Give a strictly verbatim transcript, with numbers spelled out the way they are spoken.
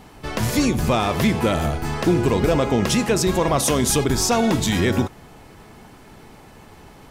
Viva a Vida, um programa com dicas e informações sobre saúde, educação.